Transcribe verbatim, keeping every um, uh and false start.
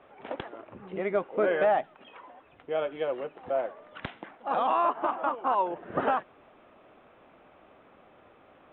You gotta go quick back. You gotta, you gotta whip it back. Oh!